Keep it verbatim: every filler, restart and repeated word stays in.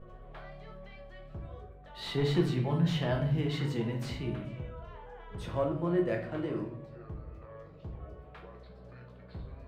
শেষে জীবন শ্যান হয়ে এসে জেনেছি, ঝলমলে দেখালেও